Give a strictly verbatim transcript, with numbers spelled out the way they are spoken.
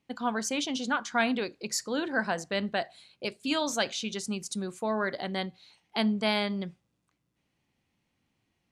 the conversation. She's not trying to exclude her husband, but it feels like she just needs to move forward. And then, and then